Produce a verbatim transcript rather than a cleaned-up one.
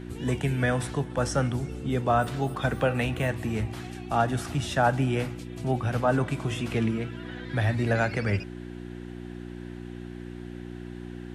लेकिन मैं उसको पसंद हूँ ये बात वो घर पर नहीं कहती है। आज उसकी शादी है, वो घर वालों की खुशी के लिए मेहंदी लगा के बैठी।